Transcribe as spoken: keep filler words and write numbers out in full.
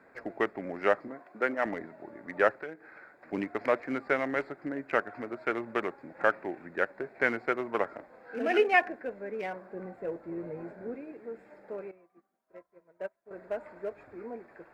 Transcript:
което можахме да няма избори. Видяхте, по никакъв начин не се намесахме и чакахме да се разберат. Но както видяхте, те не се разбраха. Има ли някакъв вариант да не се отиде на избори във втория или третия мандат? Според вас изобщо има ли такъв